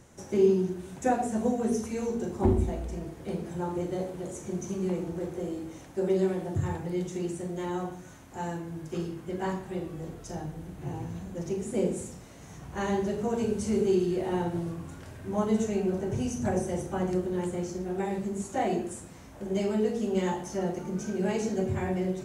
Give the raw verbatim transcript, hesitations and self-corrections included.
The drugs have always fueled the conflict in, in Colombia that, that's continuing with the guerrilla and the paramilitaries, and now um, the, the backroom that, um, uh, that exists. And according to the um, monitoring of the peace process by the Organization of American States, and they were looking at uh, the continuation of the paramilitary